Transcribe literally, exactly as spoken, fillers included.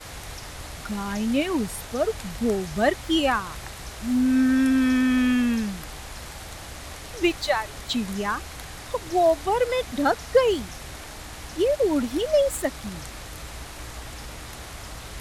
गाय ने उस पर गोबर किया। बेचारी चिड़िया गोबर में ढक गई, ये उड़ ही नहीं सकी।